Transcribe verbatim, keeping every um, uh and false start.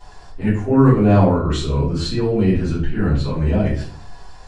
In a quarter of an hour or so, the seal made his appearance on the ice.